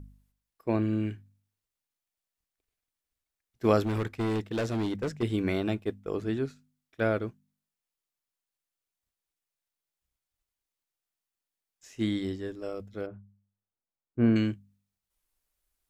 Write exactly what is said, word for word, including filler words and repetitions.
con... Tú vas mejor que, que las amiguitas, que Jimena, que todos ellos. Claro. Sí, ella es la otra. Mm,